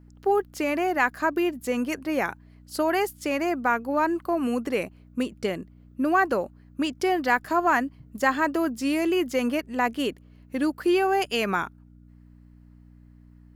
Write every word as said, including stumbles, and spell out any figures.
ᱡᱳᱫᱷᱯᱩᱨ ᱪᱮᱬᱮ ᱨᱟᱠᱷᱟᱵᱤᱨ ᱡᱮᱜᱮᱫ ᱨᱮᱭᱟᱜ ᱥᱚᱨᱮᱥ ᱪᱮᱬᱮ ᱵᱟᱜᱽᱣᱟᱱ ᱠᱚ ᱢᱩᱫᱽᱨᱮ ᱢᱤᱫᱴᱟᱝ, ᱱᱚᱣᱟ ᱫᱚ ᱢᱤᱫᱴᱟᱝ ᱨᱟᱠᱷᱟᱣᱟᱱ ᱡᱟᱦᱟᱸ ᱫᱚ ᱡᱤᱭᱟᱹᱞᱤ ᱡᱮᱜᱮᱫ ᱞᱟᱹᱜᱤᱫ ᱨᱩᱠᱷᱤᱭᱟᱹᱣᱮ ᱮᱢᱟ ᱾